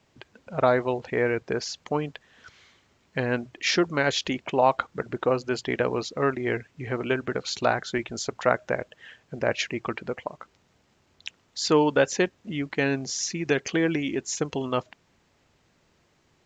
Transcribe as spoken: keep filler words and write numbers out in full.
arrival here at this point and should match the clock, but because this data was earlier, you have a little bit of slack, so you can subtract that, and that should equal to the clock. So that's it. You can see that clearly it's simple enough